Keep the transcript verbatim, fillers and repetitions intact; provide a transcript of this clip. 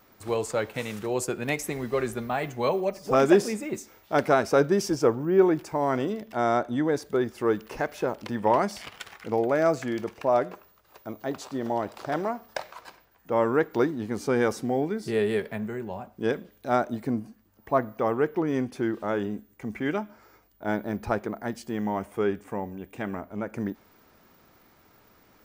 as well, so can endorse it. The next thing we've got is the Magewell. What, so what exactly this, is this? Okay, so this is a really tiny uh, U S B three capture device. It allows you to plug an H D M I camera directly. You can see how small it is. Yeah, yeah, and very light. Yeah, uh, you can plug directly into a computer and, and take an H D M I feed from your camera, and that can be